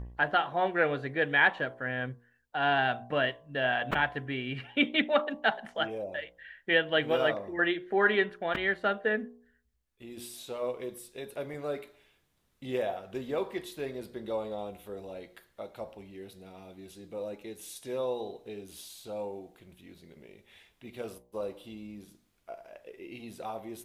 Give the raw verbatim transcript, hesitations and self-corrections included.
I thought Holmgren was a good matchup for him, uh, but uh, not to be. He went nuts last yeah. night. He had like what, no. like forty, forty and twenty or something. He's so it's it's. I mean, like, yeah, the Jokic thing has been going on for like a couple years now, obviously, but like it still is so confusing to me because like he's uh, he's obviously